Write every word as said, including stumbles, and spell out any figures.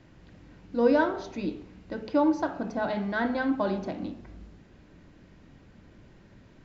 Loyang Street The Keong Saik Hotel and Nanyang Polytechnic